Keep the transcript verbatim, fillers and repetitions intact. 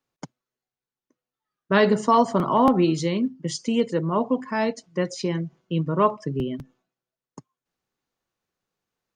By gefal fan ôfwizing bestiet de mooglikheid dertsjin yn berop te gean.